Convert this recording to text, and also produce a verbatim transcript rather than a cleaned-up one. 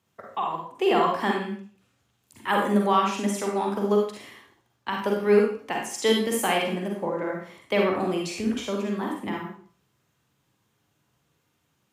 all they all come out in the wash. Mister Wonka looked at the group that stood beside him in the corridor. There were only two children left now.